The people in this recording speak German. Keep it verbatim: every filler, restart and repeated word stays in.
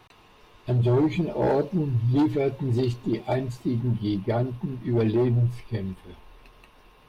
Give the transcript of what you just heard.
An solchen Orten lieferten sich die einstigen Giganten Überlebenskämpfe.